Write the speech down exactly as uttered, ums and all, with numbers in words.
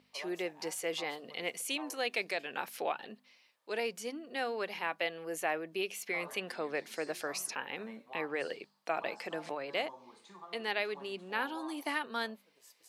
intuitive decision, and it seemed like a good enough one. What I didn't know would happen was I would be experiencing COVID for the first time. I really thought I could avoid it, and that I would need not only that month,